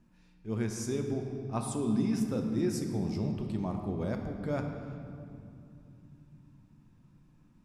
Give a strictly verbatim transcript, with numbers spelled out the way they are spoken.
Eu recebo a solista desse conjunto que marcou época,